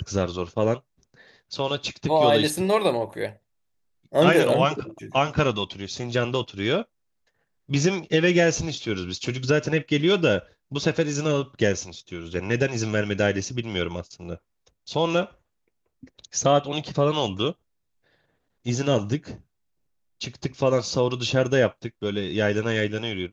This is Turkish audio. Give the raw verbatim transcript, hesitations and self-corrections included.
Zar zor falan. Sonra çıktık O yola işte. ailesinin orada mı okuyor? Aynen Ankara, o Ank- Ankara çocuk. Ankara'da oturuyor. Sincan'da oturuyor. Bizim eve gelsin istiyoruz biz. Çocuk zaten hep geliyor da bu sefer izin alıp gelsin istiyoruz. Yani neden izin vermedi ailesi bilmiyorum aslında. Sonra saat on iki falan oldu. İzin aldık. Çıktık falan, sahuru dışarıda yaptık. Böyle yaylana yaylana yürüyoruz.